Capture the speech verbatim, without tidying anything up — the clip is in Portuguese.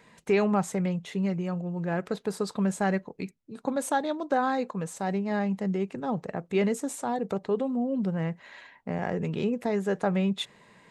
ter uma sementinha ali em algum lugar para as pessoas começarem a, co- e, e começarem a mudar e começarem a entender que não, terapia é necessário para todo mundo, né? É, ninguém está exatamente